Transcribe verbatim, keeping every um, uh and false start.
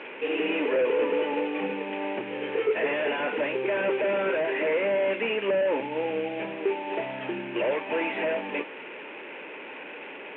hero. And I think I've got a heavy load. Lord, please help me.